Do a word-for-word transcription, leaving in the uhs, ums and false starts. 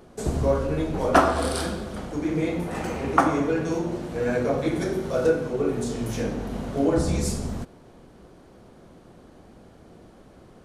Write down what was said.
Coordinating qualification to be made and to be able to uh, compete with other global institutions overseas.